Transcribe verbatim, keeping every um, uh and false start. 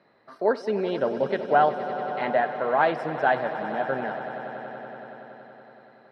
forcing me to look at wealth and at horizons I have never known.